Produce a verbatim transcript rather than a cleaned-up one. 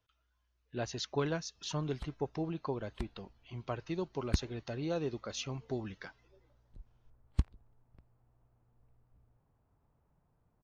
Las escuelas son del tipo público gratuito, impartido por la Secretaría de Educación Pública.